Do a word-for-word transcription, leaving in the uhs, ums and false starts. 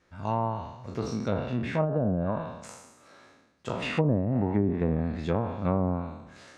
아, 어떻습니까? 좀 피곤하지 않나요? 좀 피곤해, 목요일이면. 그죠? 어.